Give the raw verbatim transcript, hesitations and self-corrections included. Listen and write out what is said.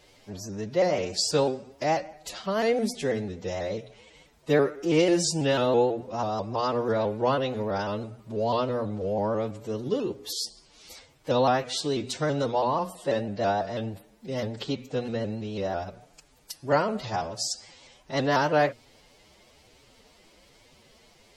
of the day. So at times during the day, there is no uh, monorail running around one or more of the loops. They'll actually turn them off and uh, and and keep them in the uh, roundhouse. And that